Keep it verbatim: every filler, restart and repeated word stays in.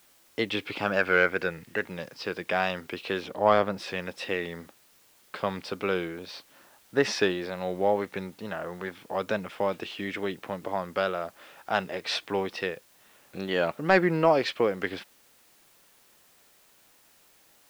it just became ever evident, didn't it, to the game, because I haven't seen a team come to Blues this season, or while we've been, you know, we've identified the huge weak point behind Bella and exploit it. Yeah. Maybe not exploiting, because